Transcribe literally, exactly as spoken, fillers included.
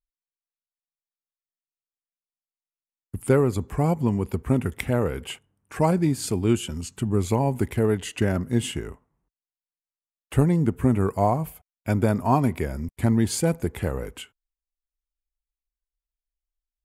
If there is a problem with the printer carriage, try these solutions to resolve the carriage jam issue. Turning the printer off and then on again can reset the carriage.